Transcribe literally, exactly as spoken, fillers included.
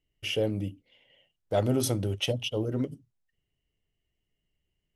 الشام دي بيعملوا سندوتشات شاورما.